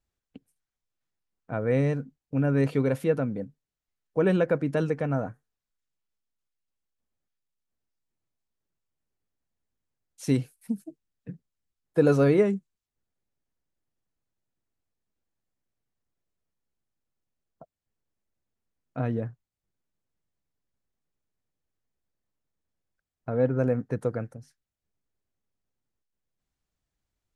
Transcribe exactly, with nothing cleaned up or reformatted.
A ver, una de geografía también. ¿Cuál es la capital de Canadá? Sí, ¿te lo sabías? Ah, ya. A ver, dale, te toca entonces.